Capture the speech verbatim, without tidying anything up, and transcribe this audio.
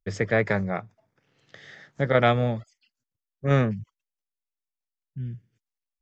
世界観が。だからもううん。うん。